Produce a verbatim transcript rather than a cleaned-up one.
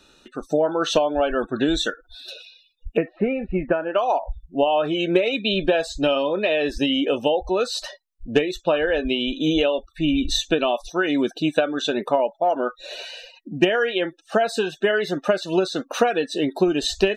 performer, songwriter, and producer. It seems he's done it all. While he may be best known as the vocalist, bass player in the E L P spinoff three with Keith Emerson and Carl Palmer, Barry impressive, Barry's impressive list of credits include a stint